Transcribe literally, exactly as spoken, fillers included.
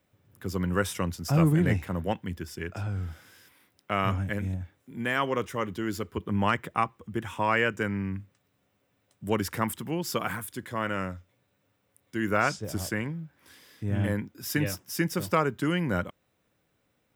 because I'm in restaurants and stuff, oh, really? And they kind of want me to sit. Oh, uh, right, and yeah. now what I try to do is I put the mic up a bit higher than what is comfortable, so I have to kind of do that Sit to up. sing. Yeah. And since yeah. since I've started doing that,